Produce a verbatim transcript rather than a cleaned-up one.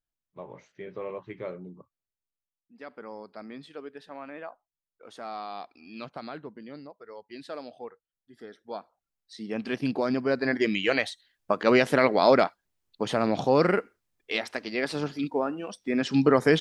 Vamos, tiene toda la lógica del mundo. Ya, pero también si lo ves de esa manera, o sea, no está mal tu opinión, ¿no? Pero piensa a lo mejor, dices, buah, si yo entre cinco años voy a tener diez millones, ¿para qué voy a hacer algo ahora? Pues a lo mejor eh, hasta que llegues a esos cinco años tienes un proceso